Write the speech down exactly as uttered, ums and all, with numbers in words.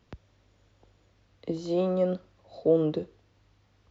зинин хунд